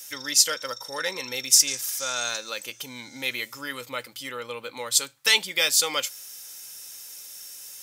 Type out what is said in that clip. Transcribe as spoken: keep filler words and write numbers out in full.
to restart the recording and maybe see if, uh, like, it can maybe agree with my computer a little bit more. So thank you guys so much.